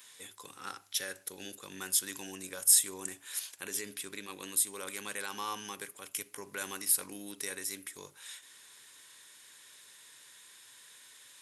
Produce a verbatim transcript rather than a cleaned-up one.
Ecco, ah, certo, comunque è un mezzo di comunicazione. Ad esempio, prima quando si voleva chiamare la mamma per qualche problema di salute, ad esempio